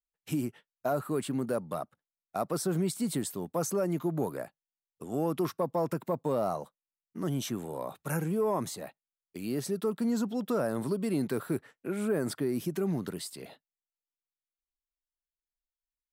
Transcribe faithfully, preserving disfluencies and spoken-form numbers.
И охоч ему до баб. А по совместительству посланнику Бога. Вот уж попал так попал. Но ничего, прорвемся. Если только не заплутаем в лабиринтах женской хитромудрости.